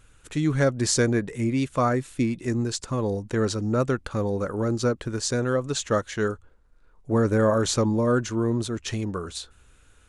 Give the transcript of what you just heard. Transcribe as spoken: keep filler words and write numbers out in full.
After you have descended eighty-five feet in this tunnel, there is another tunnel that runs up to the center of the structure where there are some large rooms or chambers.